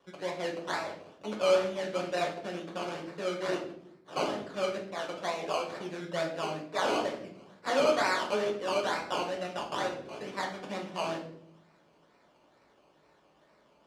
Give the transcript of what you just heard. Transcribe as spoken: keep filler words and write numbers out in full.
Because uh, people have been vaccinated and surgery on COVID protocols or either done on the I know that, or they know that, and I have the ten times.